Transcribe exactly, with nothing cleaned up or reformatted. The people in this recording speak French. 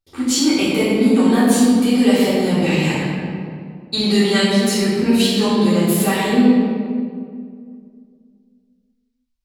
Poutine est admis dans l'intimité de la famille impériale. Il devient vite le confident de la tsarine